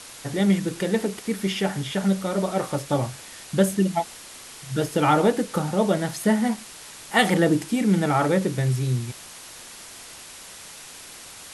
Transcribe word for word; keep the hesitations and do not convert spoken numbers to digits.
هتلاقيها مش بتكلفك كتير في الشحن، الشحن الكهرباء ارخص طبعا. بس الع... بس العربيات الكهرباء نفسها اغلى بكتير من العربيات البنزين.